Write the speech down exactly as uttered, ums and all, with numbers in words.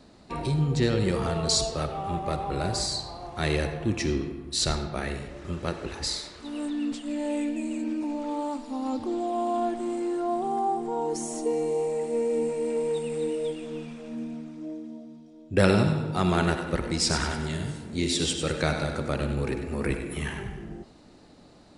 Injil Yohanes bab empat belas ayat tujuh sampai empat belas. Dalam amanat perpisahannya, Yesus berkata kepada murid-muridnya,